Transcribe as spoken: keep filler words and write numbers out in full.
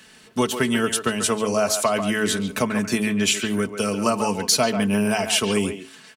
what's been your experience over the last five years and coming into the industry with the level of excitement and actually